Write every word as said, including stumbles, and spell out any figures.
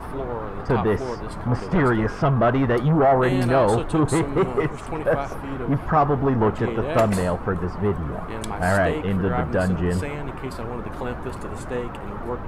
floor, or the to top this floor of this mysterious somebody that you already and know who some, uh, is. You've probably looked at the thumbnail for this video. All right, into the dungeon. Sand in case I wanted to clamp this to the stake and work